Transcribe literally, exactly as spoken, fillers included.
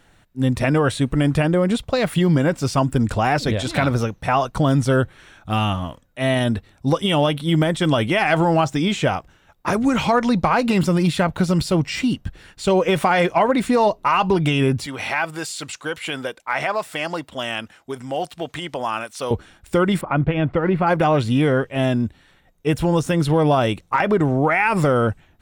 Nintendo or Super Nintendo and just play a few minutes of something classic, yeah. just kind of as a palate cleanser. Uh, and, you know, like you mentioned, like, yeah, everyone wants the eShop. I would hardly buy games on the eShop because I'm so cheap. So if I already feel obligated to have this subscription that I have a family plan with multiple people on it, so thirty, I'm paying thirty-five dollars a year, and it's one of those things where, like, I would rather